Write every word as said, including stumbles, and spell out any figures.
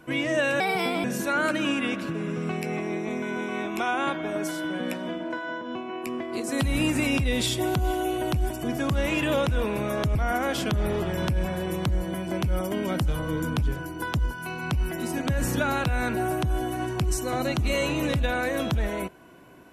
Yes, I need it clear, my best friend. Isn't easy to show with the weight of the world on my shoulders. I know I told you it's the best light I know. It's not a game that I am playing.